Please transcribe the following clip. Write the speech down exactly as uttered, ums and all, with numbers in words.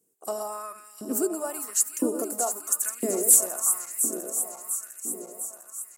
Вы говорили, что когда вы поздравляете